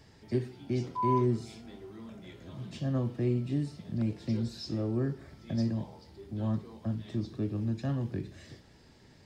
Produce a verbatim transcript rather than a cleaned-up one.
If it is channel pages, make things slower, and I don't want them to click on the channel page.